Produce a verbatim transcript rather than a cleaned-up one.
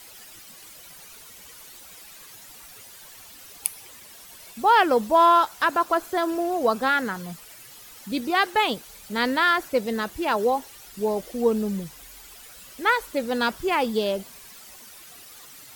Bọọlụ bọ abakwasemu wɔ Ghana no, dibea bɛn na na Stephen Appiah wɔ wɔ kuo no mu. Na Stephen Appiah yɛ